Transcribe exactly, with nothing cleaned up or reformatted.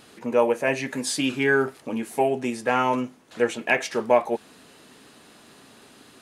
You can go with, as you can see here, when you fold these down, there's an extra buckle.